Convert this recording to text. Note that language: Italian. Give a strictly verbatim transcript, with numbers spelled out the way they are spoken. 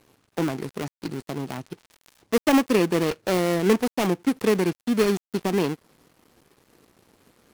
o meglio sulla sfiducia nei dati. Possiamo credere, eh, non possiamo più credere fideisticamente